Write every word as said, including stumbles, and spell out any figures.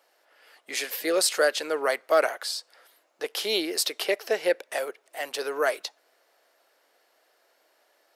You should feel a stretch in the right buttocks. The key is to kick the hip out and to the right.